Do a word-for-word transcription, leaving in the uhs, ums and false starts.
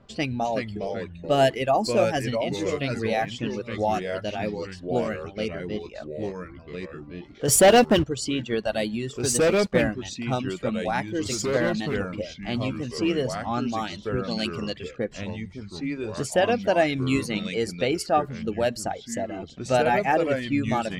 molecule, molecule, but it also but has it an also interesting has reaction an with water reaction that I will explore in a later video. The setup and procedure that I used for this experiment comes from Wacker's experimental kit, and you can see this online through the link in the description. The setup that I am using is based off of the website setup, but I added a few modifications